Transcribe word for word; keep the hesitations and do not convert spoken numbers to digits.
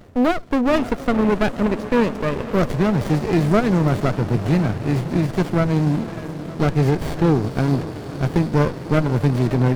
What the way for someone with that kind of experience, David? Well, to be honest, he's, he's running almost like a beginner. He's, he's just running like he's at school, and I think that one of the things he's going to